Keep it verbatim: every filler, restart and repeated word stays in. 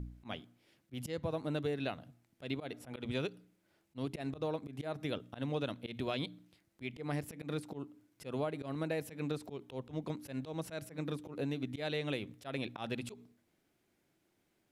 മായി വിജയപദം എന്ന പേരിലാണ് പരിപാടി സംഘടിപ്പിച്ചത്. നൂറ്റി അൻപതോളം വിദ്യാർത്ഥികൾ അനുമോദനം ഏറ്റുവാങ്ങി. P T M higher secondary school, Cheruvadi government higher secondary school, Thottumukkam cent Thomas higher secondary school എന്നീ വിദ്യാലയങ്ങളെയും ചടങ്ങിൽ ആദരിച്ചു.